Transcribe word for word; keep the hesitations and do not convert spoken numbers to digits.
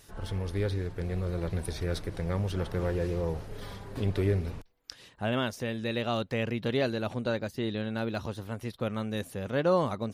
Próximos días y dependiendo de las necesidades que tengamos y las que vaya yo intuyendo. Además, el delegado territorial de la Junta de Castilla y León en Ávila, José Francisco Hernández Herrero, ha